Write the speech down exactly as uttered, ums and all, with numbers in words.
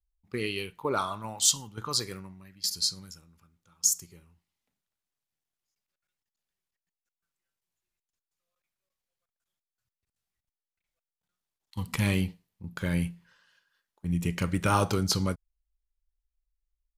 Payer, Colano, sono due cose che non ho mai visto e secondo me saranno fantastiche. Ok, ok. Quindi ti è capitato, insomma,